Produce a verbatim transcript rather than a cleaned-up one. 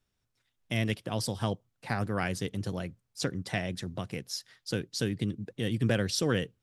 and it can also help categorize it into like certain tags or buckets. So so you can you can better sort it